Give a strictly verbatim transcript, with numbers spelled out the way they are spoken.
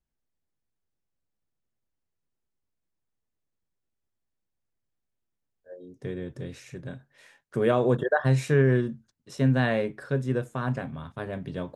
对对对，是的，主要我觉得还是现在科技的发展嘛，发展比较